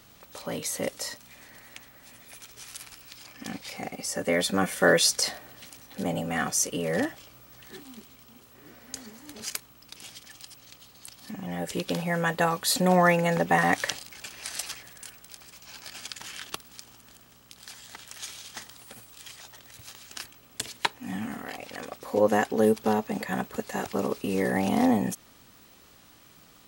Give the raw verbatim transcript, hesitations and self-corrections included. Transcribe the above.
place it. Okay, so there's my first Minnie Mouse ear. I don't know if you can hear my dog snoring in the back. Alright, I'm going to pull that loop up and kind of put that little ear in. And